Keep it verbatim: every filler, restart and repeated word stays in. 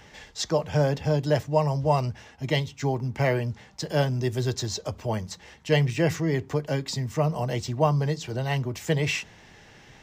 Scott Hurd. Hurd left one-on-one against Jordan Perrin to earn the visitors a point. James Jeffrey had put Oaks in front on eighty-one minutes with an angled finish.